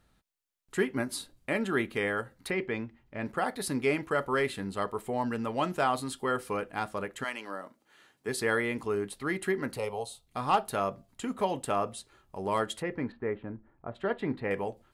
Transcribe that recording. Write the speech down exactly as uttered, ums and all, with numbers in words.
Treatments, injury care, taping, and practice and game preparations are performed in the one thousand square foot athletic training room. This area includes three treatment tables, a hot tub, two cold tubs, a large taping station, a stretching table,